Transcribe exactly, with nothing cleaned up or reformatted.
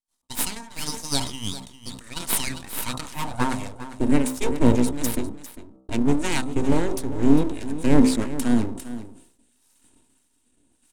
You read a few pages missing, and with that you learn to read in a very short time.